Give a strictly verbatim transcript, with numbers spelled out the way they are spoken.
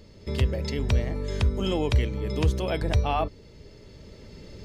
के बैठे हुए हैं उन लोगों के लिए। दोस्तों अगर आप